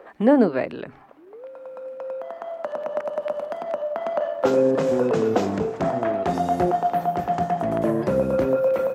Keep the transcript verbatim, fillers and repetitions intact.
Nos nouvelles.